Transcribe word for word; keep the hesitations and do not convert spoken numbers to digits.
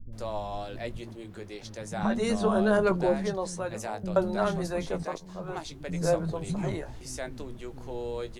együttműködést ezáltal, ezáltal tudásmasznosítást, a másik pedig szakpolitika, hiszen tudjuk, hogy